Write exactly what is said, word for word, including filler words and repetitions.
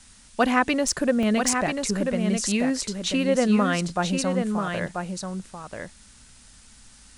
What happiness could a man what expect who had been misused, cheated, and mined by his own father?